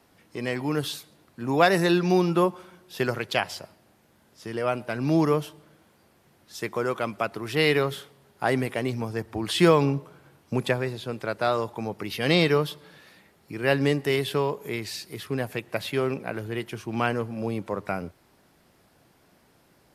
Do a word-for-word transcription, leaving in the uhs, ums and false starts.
En algunos lugares del mundo se los rechaza. Se levantan muros, se colocan patrulleros, hay mecanismos de expulsión, muchas veces son tratados como prisioneros y realmente eso es, es una afectación a los derechos humanos muy importante.